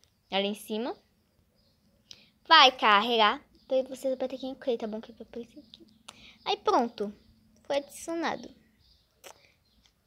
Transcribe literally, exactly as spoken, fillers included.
ali em cima. Vai carregar. Então você vai ter que incluir, tá bom? Que vai aparecer aqui. Aí pronto. Foi adicionado.